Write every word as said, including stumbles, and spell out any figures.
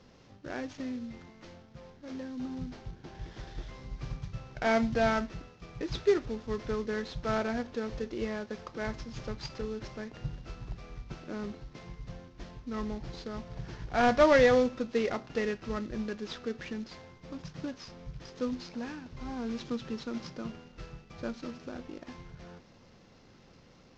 rising. Hello, moon. And uh, it's beautiful for builders, but I have to update. Yeah, the glass and stuff still looks like um, normal. So uh, don't worry, I will put the updated one in the descriptions. What's this? Stone slab. Ah, this must be sunstone. Sandstone slab. Yeah.